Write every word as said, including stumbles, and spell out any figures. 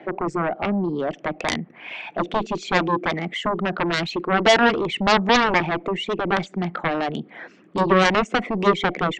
fokozol a miérteken. Egy kicsit segítenek, súgnak a másik oldalról, és ma van lehetőséged ezt meghallani. Így olyan összefüggésekre és